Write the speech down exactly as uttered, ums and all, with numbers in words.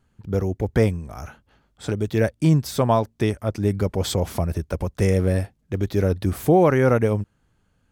beror på pengar. Så det betyder inte som alltid att ligga på soffan och titta på T V. Det betyder att du får göra det om